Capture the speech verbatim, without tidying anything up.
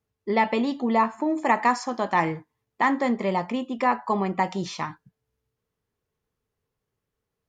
La película fue un fracaso total, tanto entre la crítica como en taquilla.